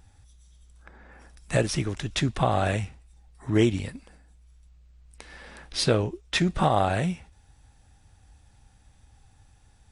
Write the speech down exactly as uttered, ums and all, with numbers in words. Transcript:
That is equal to two pi radian. So two pi